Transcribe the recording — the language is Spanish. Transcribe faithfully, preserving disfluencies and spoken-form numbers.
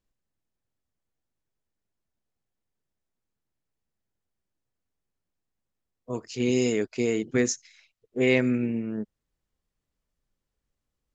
Ok, ok, pues em,